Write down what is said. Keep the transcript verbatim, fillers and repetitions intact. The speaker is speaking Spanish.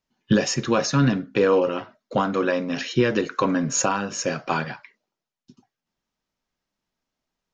La situación empeora cuando la energía del comensal se apaga.